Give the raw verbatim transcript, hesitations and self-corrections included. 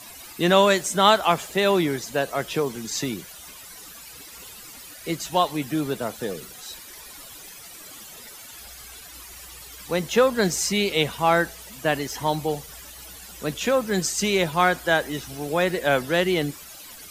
You know, it's not our failures that our children see. It's what we do with our failures. When children see a heart that is humble, when children see a heart that is ready, uh, ready and